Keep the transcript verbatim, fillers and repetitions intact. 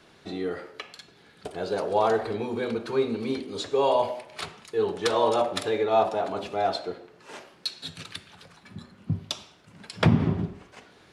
Easier. As that water can move in between the meat and the skull, it'll gel it up and take it off that much faster.